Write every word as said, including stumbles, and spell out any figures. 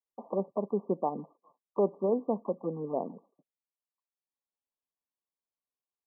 tres participants, tots ells estatunidencs.